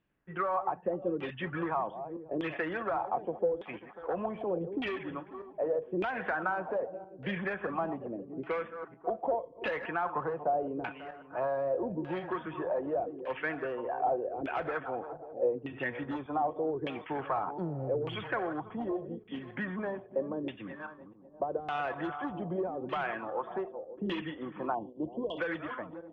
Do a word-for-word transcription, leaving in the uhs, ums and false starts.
draw attention to the Jubilee House, and it's a Yura at forty. Almost on the P A, you know, finance and answer business and management because Uko tech now professor in uh Ubu social yeah offend and other for intensities and also in profile. It was just a P A in business and management. But uh the free Jubilee House by or say P A D in finance, the two are very different.